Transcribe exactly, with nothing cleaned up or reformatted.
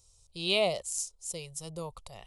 Yes, said the doctor.